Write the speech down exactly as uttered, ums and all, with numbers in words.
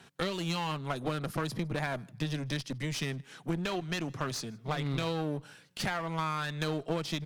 early on, like one of the first people to have digital distribution with no middle person, like mm. no Caroline, no Orchard,